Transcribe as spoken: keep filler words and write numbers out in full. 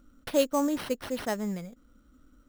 Take only six or seven minutes.